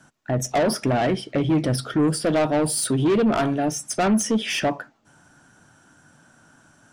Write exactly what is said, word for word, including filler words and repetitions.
Als Ausgleich erhielt das Kloster daraus zu jedem Anlass zwanzig Schock.